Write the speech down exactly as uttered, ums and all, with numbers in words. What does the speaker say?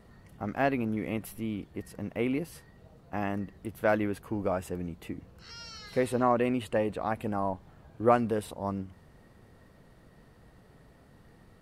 I'm adding a new entity. It's an alias, and its value is cool guy seventy-two. Okay, so now at any stage I can now run this on